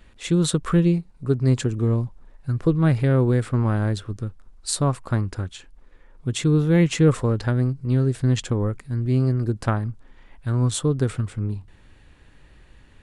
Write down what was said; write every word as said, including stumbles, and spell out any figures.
She was a pretty, good-natured girl, and put my hair away from my eyes with a soft, kind touch. But she was very cheerful at having nearly finished her work and being in good time, and was so different from me.